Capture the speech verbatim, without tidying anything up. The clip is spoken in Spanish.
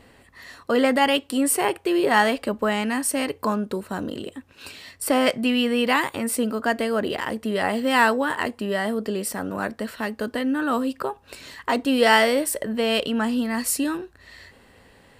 Hoy les daré quince actividades que pueden hacer con tu familia. Se dividirá en cinco categorías: actividades de agua, actividades utilizando un artefacto tecnológico, actividades de imaginación,